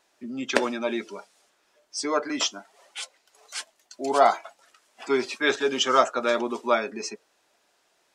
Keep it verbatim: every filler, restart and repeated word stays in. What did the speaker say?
ничего не налипло. Все отлично. Ура! То есть теперь в следующий раз, когда я буду плавить для себя,